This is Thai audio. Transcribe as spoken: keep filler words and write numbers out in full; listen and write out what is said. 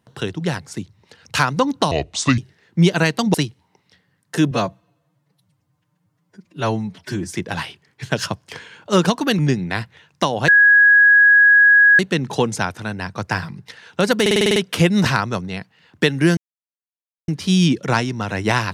เผยทุกอย่างสิถามต้องตอบสิมีอะไรต้องบอกสิคือแบบเราถือสิทธิ์อะไรนะครับเออเขาก็เป็นหนึ่งนะต่อให้ไม่เป็นคนสาธารณะก็ตามเราจะไปเค้นถามแบบเนี้ยเป็นเรื่องที่ไร้มารยาท